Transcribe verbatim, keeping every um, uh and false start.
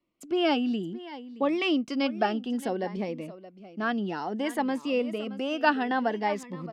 S B ಐಲಿ ಒಳ್ಳೆ internet banking ಸೌಲಭ್ಯ ಇದೆ. ನಾನ್ ಯಾವ್ದೇ ಸಮಸ್ಯೆ ಇಲ್ದೇ ಬೇಗ ಹಣ ವರ್ಗಾಯಿಸ್ಬಹುದು.